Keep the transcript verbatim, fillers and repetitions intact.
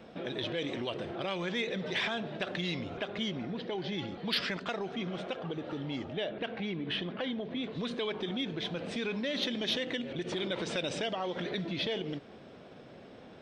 الإجباري الوطني راهو هذا امتحان تقييمي تقييمي مش توجيهي، مش باش نقرروا فيه مستقبل التلميذ، لا تقييمي باش نقيموا فيه مستوى التلميذ باش ما تصيرناش المشاكل اللي تصير لنا في السنة السابعة وقت الانتشال من